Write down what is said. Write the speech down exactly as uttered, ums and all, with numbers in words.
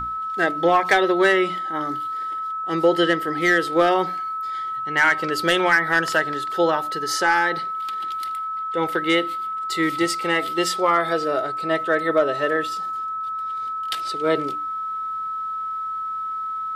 that block out of the way, um, unbolted him from here as well, and now I can, this main wiring harness I can just pull off to the side. Don't forget to disconnect, this wire has a, a connect right here by the headers, so go ahead and